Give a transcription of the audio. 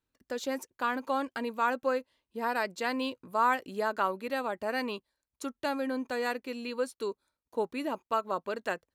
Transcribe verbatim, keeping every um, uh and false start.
तशेंच काणकोण आनी वाळपय ह्या राज्यांनी वाळ ह्या गांवगिऱ्या वाठारांनी चुडटां विणून तयार केल्ली वस्तू खोपी धांपपाक वापरतात.